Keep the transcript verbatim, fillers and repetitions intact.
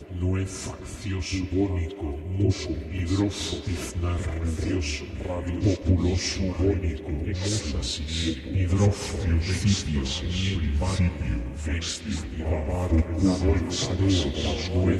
No es faccioso, bónico, muso, hidroso, tiznar, precioso, rabioso, populoso, bónico, éxtasis, hidrófono, principio, principio, festis, bavaro, cubo, exadoso, no es